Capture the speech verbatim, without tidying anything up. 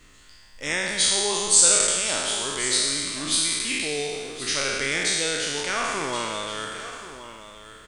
Anti-Tolos would set up camps where basically groups of these people would try to band together to look out for one another